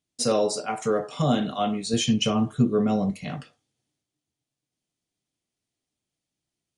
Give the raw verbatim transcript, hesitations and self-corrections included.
themselves after a pun on musician John Cougar Mellencamp.